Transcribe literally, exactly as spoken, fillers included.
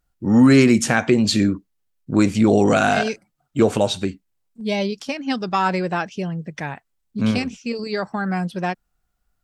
really tap into with your uh, you, your philosophy. Yeah, you can't heal the body without healing the gut. You mm. can't heal your hormones without